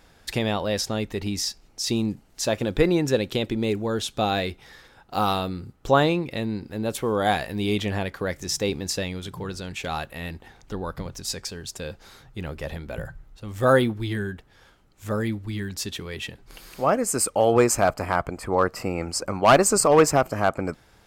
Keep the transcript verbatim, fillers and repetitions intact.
It came out last night that he's seen second opinions and it can't be made worse by um, playing, and, and that's where we're at. And the agent had to correct his statement saying it was a cortisone shot, and they're working with the Sixers to, you know, get him better. So very weird, very weird situation. Why does this always have to happen to our teams? And why does this always have to happen to